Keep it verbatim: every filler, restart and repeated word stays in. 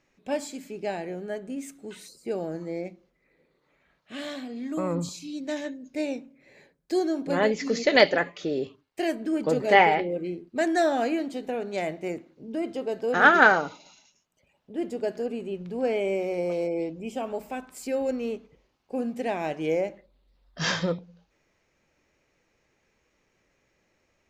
pacificare una discussione Mm. allucinante. Tu non puoi Ma la discussione è capire. tra chi? Tra due Con te? giocatori. Ma no, io non c'entravo niente. Due giocatori di, Ah, due giocatori di due, diciamo, fazioni contrarie.